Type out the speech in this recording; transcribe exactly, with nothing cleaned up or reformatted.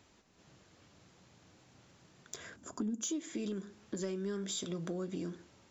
включи фильм займемся любовью